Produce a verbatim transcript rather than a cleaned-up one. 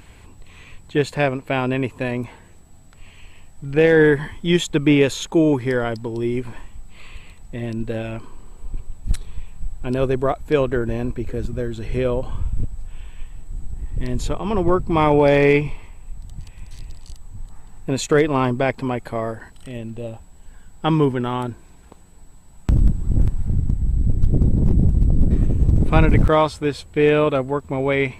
Just haven't found anything. There used to be a school here, I believe, and uh, I know they brought fill dirt in because there's a hill. And so I'm going to work my way in a straight line back to my car, and uh, I'm moving on. I've hunted across this field. I've worked my way